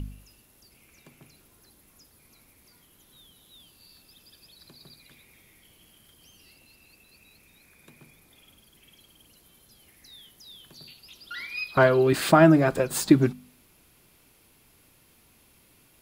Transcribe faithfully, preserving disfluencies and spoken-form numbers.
Alright, well, we finally got that stupid